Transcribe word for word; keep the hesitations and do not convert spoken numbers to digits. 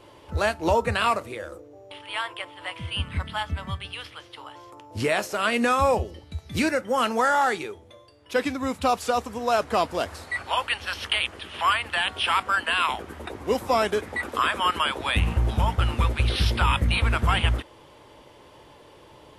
Let Logan out of here. If Leon gets the vaccine, her plasma will be useless to us. Yes, I know. Unit one, where are you? Checking the rooftop south of the lab complex. Logan's escaped. Find that chopper now. We'll find it. I'm on my way. Logan will be stopped, even if I have to...